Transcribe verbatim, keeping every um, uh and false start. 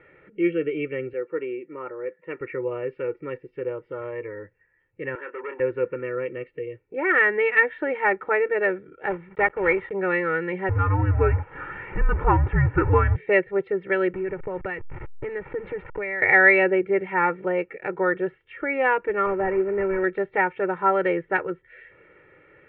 Usually the evenings are pretty moderate temperature-wise, so it's nice to sit outside or, you know, have the windows open there right next to you. Yeah, and they actually had quite a bit of, of decoration going on. They had not only like in the palm trees that line Fifth, which is really beautiful, but in the Center Square area, they did have like a gorgeous tree up and all that, even though we were just after the holidays. That was